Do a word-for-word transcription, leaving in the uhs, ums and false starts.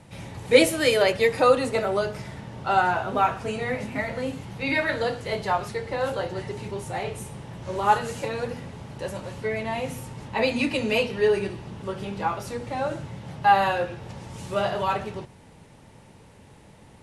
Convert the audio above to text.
Basically, like, your code is going to look uh, a lot cleaner inherently. If you've ever looked at JavaScript code, like looked at people's sites, a lot of the code doesn't look very nice. I mean, you can make really good looking JavaScript code, um, but a lot of people